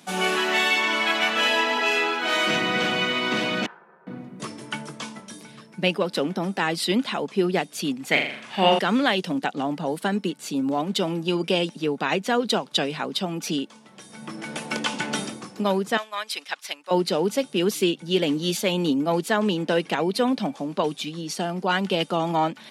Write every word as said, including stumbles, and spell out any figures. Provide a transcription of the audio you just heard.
美國總統大選投票日前夕，賀錦麗同特朗普分別前往重要嘅搖擺州作最後衝刺。澳洲安全及情報組織表示，二零二四年澳洲面對九宗同恐怖主義相關嘅個案，